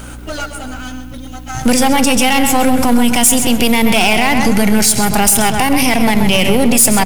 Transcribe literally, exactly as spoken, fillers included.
Bersama jajaran Forum Komunikasi Pimpinan Daerah, Gubernur Sumatera Selatan Herman Deru di Semarang